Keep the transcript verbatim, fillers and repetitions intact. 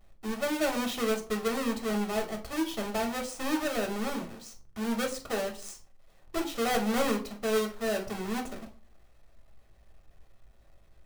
even then she was beginning to invite attention by her singular manners and discourse, which led many to brave her dignity.